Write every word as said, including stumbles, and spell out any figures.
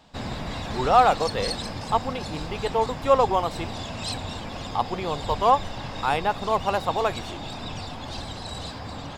ঘূৰাৰ আগতে আপুনি ইণ্ডিকেটৰটো কিয় লগোৱা নাছিল? আপুনি অন্ততঃ আইনাখনৰ ফালে চাব লাগিছিল।